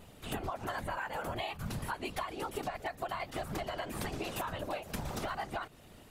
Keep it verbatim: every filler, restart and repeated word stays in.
शिमोट में नजर आने उन्होंने अधिकारियों की बैठक बुलाई जिसमें ललन सिंह भी शामिल हुए।